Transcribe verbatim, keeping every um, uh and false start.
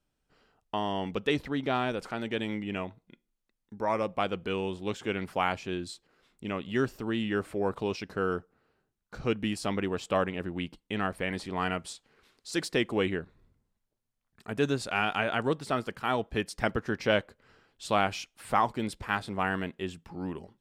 Um, but day three guy that's kind of getting, you know, brought up by the Bills, looks good in flashes. You know, year three, year four, Khalil Shakir could be somebody we're starting every week in our fantasy lineups. Sixth takeaway here. I did this, I, I wrote this down as the Kyle Pitts temperature check slash Falcons pass environment is brutal.